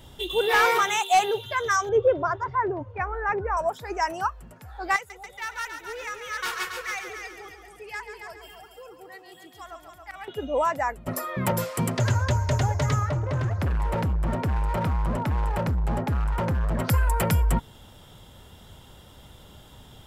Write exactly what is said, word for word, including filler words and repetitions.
ঘুরলাম, মানে এই লুকটার নাম দিয়েছি বাতাসা লুক। কেমন লাগছে অবশ্যই জানিও। তো গাইস এটা আবার ঘুরি আমি আর আসছি না, এই সিরিয়াসলি বলছি প্রচুর ঘুরে নিয়েছি। চলো এটা আবার একটু ধোয়া যাক।